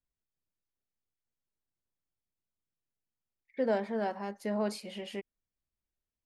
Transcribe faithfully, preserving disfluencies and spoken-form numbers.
是的，是的，他最后其实是。